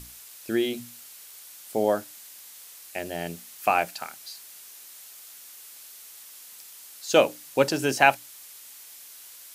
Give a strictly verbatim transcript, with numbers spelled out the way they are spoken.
three, four, and then five times. So what does this have?